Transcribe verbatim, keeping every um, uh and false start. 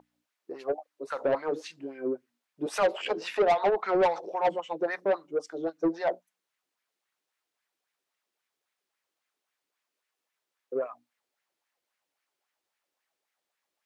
Et voilà, ça permet aussi de, de s'instruire différemment qu'en scrollant sur son téléphone, tu vois ce que je viens de te dire. Voilà.